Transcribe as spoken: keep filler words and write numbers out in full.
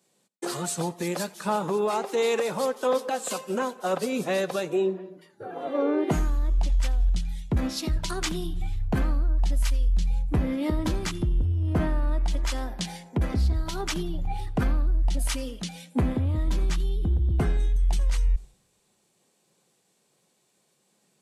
सांसों पे रखा हुआ तेरे होठों का सपना अभी है वहीं, रात का नशा अभी आँख से गया नहीं, रात का नशा अभी आँख से गया नहीं।